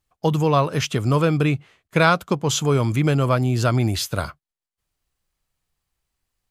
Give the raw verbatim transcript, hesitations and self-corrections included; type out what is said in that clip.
odvolal ešte v novembri, krátko po svojom vymenovaní za ministra.